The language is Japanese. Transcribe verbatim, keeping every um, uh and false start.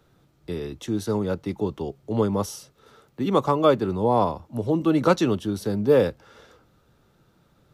えー、抽選をやっていこうと思います。で今考えてるのはもう本当にガチの抽選で